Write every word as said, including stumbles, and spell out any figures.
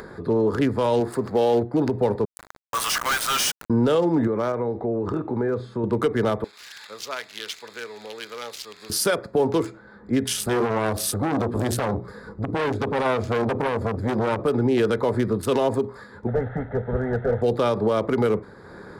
do rival Futebol Clube do Porto. Mas as coisas não melhoraram com o recomeço do campeonato. As Águias perderam uma liderança de sete pontos e desceram à segunda posição. Depois da paragem da prova devido à pandemia da covid dezanove, o Benfica poderia ter voltado à primeira.